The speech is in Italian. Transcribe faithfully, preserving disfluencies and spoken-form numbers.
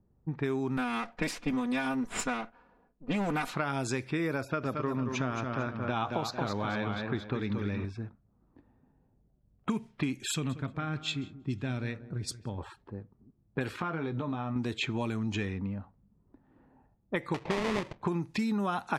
una testimonianza di una frase che era stata pronunciata da Oscar Wilde, scrittore inglese. Tutti sono capaci di dare risposte. Per fare le domande ci vuole un genio. Ecco, Paolo continua a